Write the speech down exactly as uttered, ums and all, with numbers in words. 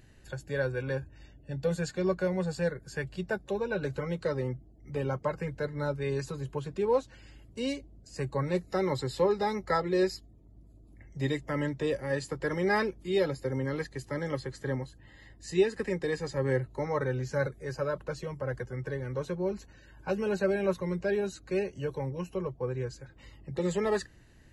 nuestras tiras de L E D. Entonces, ¿qué es lo que vamos a hacer? Se quita toda la electrónica de, de la parte interna de estos dispositivos y se conectan o se soldan cables directamente a esta terminal y a las terminales que están en los extremos. Si es que te interesa saber cómo realizar esa adaptación para que te entreguen doce volts, házmelo saber en los comentarios que yo con gusto lo podría hacer. Entonces, una vez